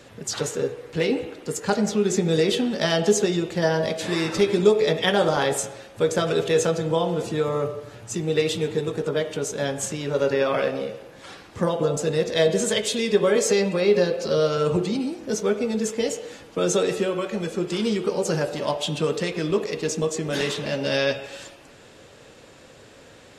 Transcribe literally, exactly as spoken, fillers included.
It's just a plane that's cutting through the simulation, and this way you can actually take a look and analyze. For example, if there's something wrong with your simulation, you can look at the vectors and see whether there are any problems in it. And this is actually the very same way that uh, Houdini is working in this case. So if you're working with Houdini, you can also have the option to take a look at your smoke simulation and uh,